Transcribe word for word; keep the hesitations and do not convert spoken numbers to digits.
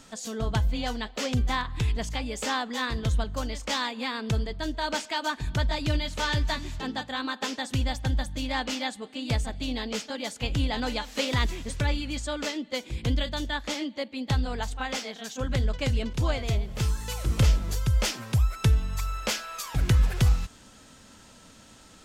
Solo vacía una cuenta, las calles hablan, los balcones callan. Donde tanta vascava, batallones faltan. Tanta trama, tantas vidas, tantas tiraviras. Boquillas atinan, historias que hilan o ya filan. Spray disolvente, entre tanta gente pintando las paredes, resuelven lo que bien pueden.